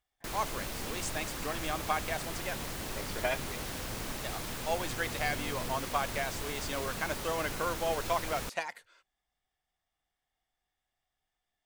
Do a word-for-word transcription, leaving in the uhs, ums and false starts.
offerings. Luis, thanks for joining me on the podcast once again. Thanks for having me. Yeah, always great to have you on the podcast, Luis. You know, we're kind of throwing a curveball. We're talking about tech.